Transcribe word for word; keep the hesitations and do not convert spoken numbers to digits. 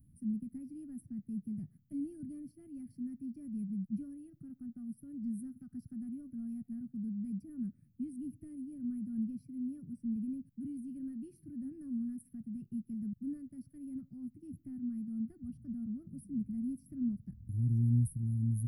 Respublika tajriba sifatida ekildi. Ilmiy o'rganishlar yaxshi natija berdi. Joriy yil Qoraqalpog'iston, Jizzax va Qashqadaryo viloyatlari hududida jami yuz gektar yer maydoniga shirinmiya o'simligining bir yuz yigirma besh turidan namuna sifatida ekildi. Bundan tashqari yana olti gektar maydonda boshqa dorivor o'simliklar yetishtirilmoqda. Xorijiy investorlarimizni